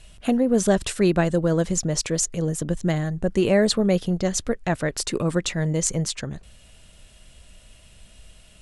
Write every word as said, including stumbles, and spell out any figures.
Henry was left free by the will of his mistress, Elizabeth Mann, but the heirs were making desperate efforts to overturn this instrument.